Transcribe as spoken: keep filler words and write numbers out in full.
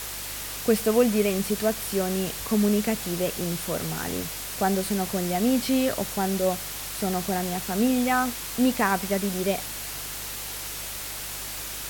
Questo vuol dire in situazioni comunicative informali, quando sono con gli amici o quando sono con la mia famiglia, mi capita di dire